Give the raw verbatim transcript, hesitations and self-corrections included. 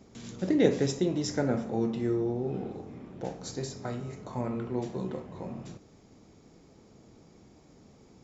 I think they are testing this kind of audio box this icon global dot com